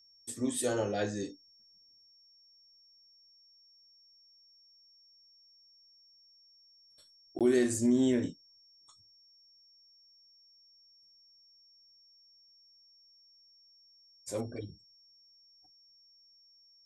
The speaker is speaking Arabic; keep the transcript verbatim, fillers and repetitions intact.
فلوس يعني ولا عايز ايه؟ قول يا زميلي. سام كريم.